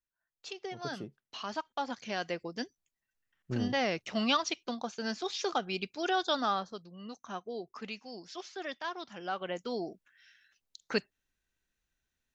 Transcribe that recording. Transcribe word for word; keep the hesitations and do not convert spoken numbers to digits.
어, 튀김은 그치. 바삭바삭해야 되거든? 음, 근데 경양식 돈까스는 소스가 미리 뿌려져 나와서 눅눅하고, 그리고 소스를 따로 달라 그래도 그